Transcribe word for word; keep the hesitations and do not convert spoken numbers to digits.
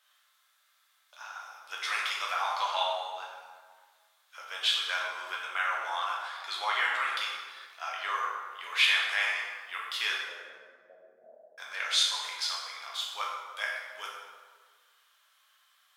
uh, the drinking of alcohol, and eventually that'll move into marijuana. Because while you're drinking uh, your your champagne, your kid, and they are smoking something else. What that what